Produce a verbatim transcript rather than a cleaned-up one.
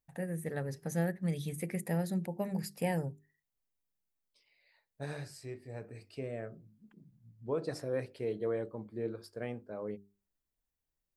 desde la vez pasada que me dijiste que estabas un poco angustiado. Ah, sí, fíjate, es que vos ya sabes que yo voy a cumplir los treinta hoy.